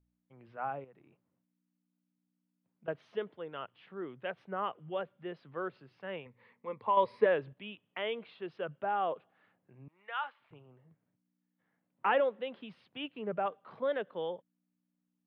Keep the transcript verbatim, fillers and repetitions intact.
anxiety. That's simply not true. That's not what this verse is saying. When Paul says, be anxious about nothing, I don't think he's speaking about clinical